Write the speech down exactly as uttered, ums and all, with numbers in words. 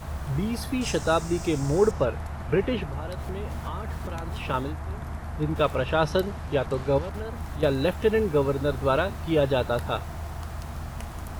बीसवीं शताब्दी के मोड़ पर ब्रिटिश भारत में आठ प्रांत शामिल थे जिनका प्रशासन या तो गवर्नर या लेफ्टिनेंट गवर्नर द्वारा किया जाता था।